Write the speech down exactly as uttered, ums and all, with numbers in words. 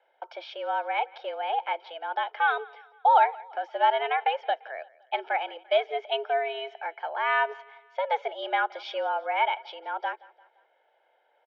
to shiwaredqa at gmail dot com or post about it in our Facebook group. And for any business inquiries or collabs, send us an email to shiwared at gmail dot com.